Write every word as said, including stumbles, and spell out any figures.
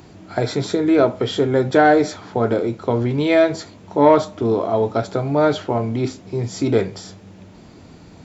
I sincerely apologise for the inconvenience caused to our customers from this incidents